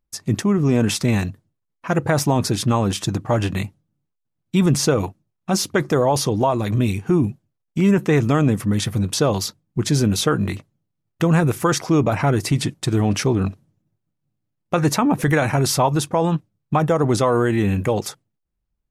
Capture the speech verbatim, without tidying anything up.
intuitively understand how to pass along such knowledge to the progeny. Even so, I suspect there are also a lot like me who, even if they had learned the information for themselves, which isn't a certainty, don't have the first clue about how to teach it to their own children. By the time I figured out how to solve this problem, my daughter was already an adult.